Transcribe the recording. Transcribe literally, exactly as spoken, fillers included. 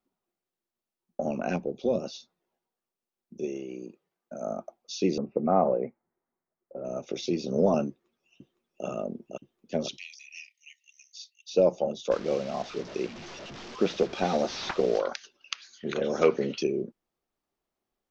on Apple Plus the uh, season finale uh, for season one. Um, kind of cell phones start going off with the Crystal Palace score, because they were hoping to